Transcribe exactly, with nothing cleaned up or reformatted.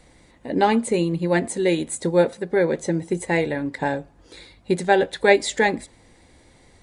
At nineteen, he went to Leeds to work for the brewer Timothy Taylor and Co. He developed great strength